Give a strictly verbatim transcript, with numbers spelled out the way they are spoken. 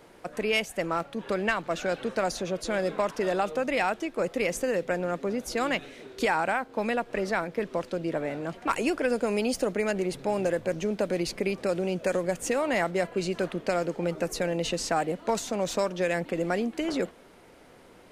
A Trieste, ma a tutto il NAPA, cioè a tutta l'associazione dei porti dell'Alto Adriatico, e Trieste deve prendere una posizione chiara come l'ha presa anche il porto di Ravenna. Ma io credo che un ministro, prima di rispondere per giunta per iscritto ad un'interrogazione, abbia acquisito tutta la documentazione necessaria. Possono sorgere anche dei malintesi.